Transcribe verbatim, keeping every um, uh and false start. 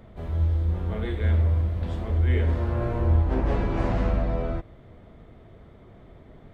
Kembali dan selamat ya.